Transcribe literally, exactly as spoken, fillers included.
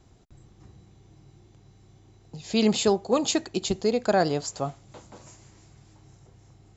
фильм щелкунчик и четыре королевства